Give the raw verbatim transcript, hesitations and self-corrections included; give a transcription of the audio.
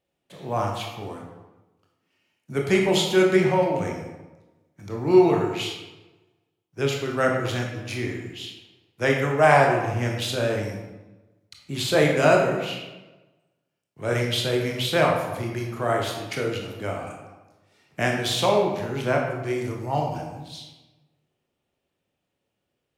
to watch for it. The people stood beholding, and the rulers, this would represent the Jews, they derided him, saying, he saved others. Let him save himself if he be Christ, the chosen of God. And the soldiers, that would be the Romans,